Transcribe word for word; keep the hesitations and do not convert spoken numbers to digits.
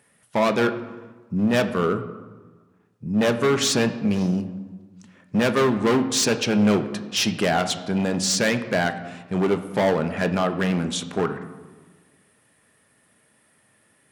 Father never, never sent me, never wrote such a note, she gasped, and then sank back and would have fallen had not Raymond supported her.